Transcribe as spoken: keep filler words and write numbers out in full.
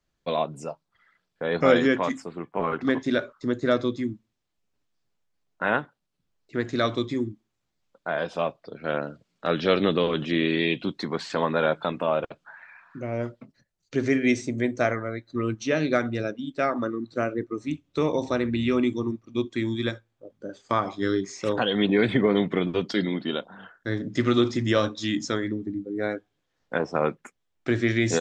Lazza. Cioè, io Poi farei il ti metti, pazzo sul ti palco. metti la- ti metti l'autotune, Eh? ti metti l'autotune. Eh, esatto, cioè, al giorno d'oggi tutti possiamo andare a cantare. Dai. Preferiresti inventare una tecnologia che cambia la vita ma non trarre profitto o fare milioni con un prodotto inutile? Vabbè, è facile questo. Fare milioni con un prodotto inutile. Eh, I prodotti di oggi sono inutili praticamente. Esatto. Preferiresti